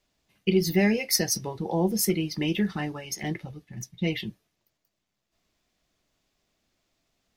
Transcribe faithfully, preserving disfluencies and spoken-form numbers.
It is very accessible to all the city's major highways and public transportation.